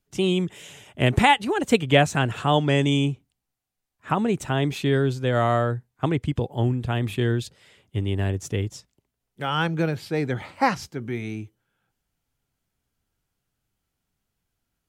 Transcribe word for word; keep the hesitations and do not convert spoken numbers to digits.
team. And Pat, do you want to take a guess on how many how many timeshares there are? How many people own timeshares in the United States? I'm going to say there has to be